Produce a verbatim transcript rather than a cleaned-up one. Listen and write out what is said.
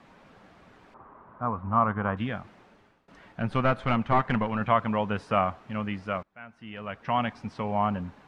That was not a good idea. And so that's what I'm talking about when we're talking about all this, uh, you know, these uh, fancy electronics and so on. And